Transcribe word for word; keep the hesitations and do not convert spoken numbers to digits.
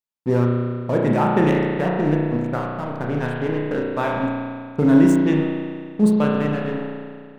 Wir heute dafür eine Expertin mit am Start haben, Carina Stehlichter ist bei uns, Journalistin, Fußballtrainerin